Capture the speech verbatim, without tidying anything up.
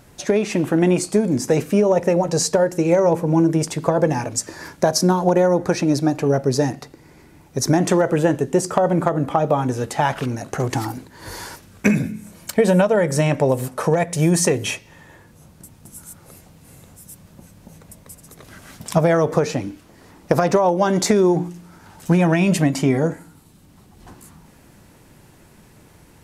Frustration for many students. They feel like they want to start the arrow from one of these two carbon atoms. That's not what arrow pushing is meant to represent. It's meant to represent that this carbon-carbon pi bond is attacking that proton. Here's another example of correct usage of arrow pushing. If I draw a one two rearrangement here,